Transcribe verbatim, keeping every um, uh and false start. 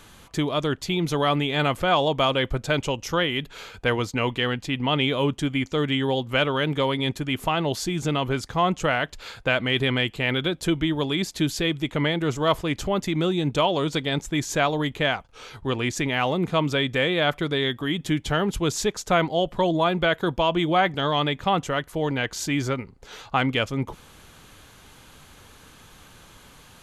to other teams around the N F L about a potential trade. There was no guaranteed money owed to the thirty-year-old veteran going into the final season of his contract. That made him a candidate to be released to save the Commanders roughly twenty million dollars against the salary cap. Releasing Allen comes a day after they agreed to terms with six-time All-Pro linebacker Bobby Wagner on a contract for next season. I'm Gethin.